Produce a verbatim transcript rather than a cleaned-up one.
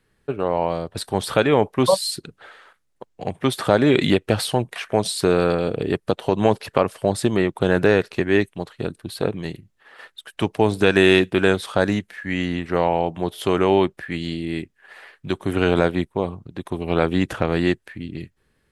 Genre, euh, parce qu'en Australie, en plus, en plus, Australie, il y a personne que je pense, euh, il y a pas trop de monde qui parle français, mais au Canada, il y a le Québec, Montréal, tout ça. Mais est-ce que tu penses d'aller, de l'aller en Australie, puis genre en mode solo, et puis découvrir la vie, quoi, découvrir la vie, travailler, puis.